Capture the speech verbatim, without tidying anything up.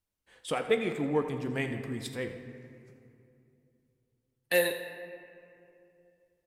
So I think it could work in Jermaine Dupri's favor. And